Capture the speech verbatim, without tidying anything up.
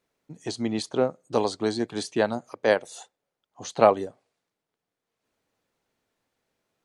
Actualment és ministre de l'Església Cristiana a Perth, Austràlia.